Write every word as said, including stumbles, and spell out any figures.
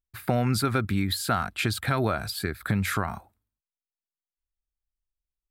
Forms of abuse such as coercive control.